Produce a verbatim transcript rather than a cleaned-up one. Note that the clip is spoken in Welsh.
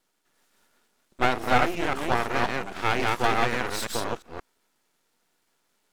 Mae'r ddau a chwarae yn cael chwarae yn ysgol.